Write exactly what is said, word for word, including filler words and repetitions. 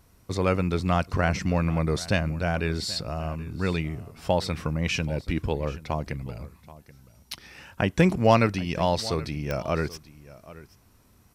Windows eleven does not crash more than Windows ten. That is um, really false information that people are talking about. I think one of the also the uh, other th